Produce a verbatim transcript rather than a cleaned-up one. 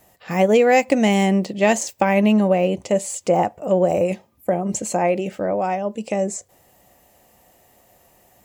highly recommend just finding a way to step away from society for a while, because